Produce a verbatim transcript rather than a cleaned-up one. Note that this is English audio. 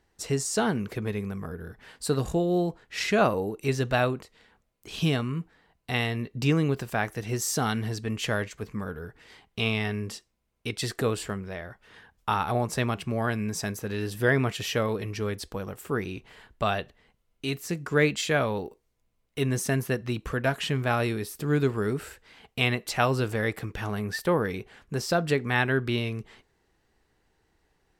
his son committing the murder. So the whole show is about him and dealing with the fact that his son has been charged with murder. And it just goes from there. Uh, I won't say much more in the sense that it is very much a show enjoyed spoiler-free, but it's a great show in the sense that the production value is through the roof and it tells a very compelling story. The subject matter being